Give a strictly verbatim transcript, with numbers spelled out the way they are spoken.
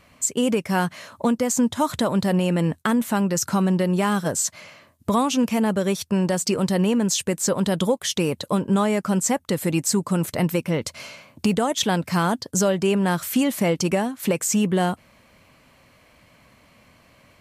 Edeka und dessen Tochterunternehmen Anfang des kommenden Jahres. Branchenkenner berichten, dass die Unternehmensspitze unter Druck steht und neue Konzepte für die Zukunft entwickelt. Die Deutschlandcard soll demnach vielfältiger, flexibler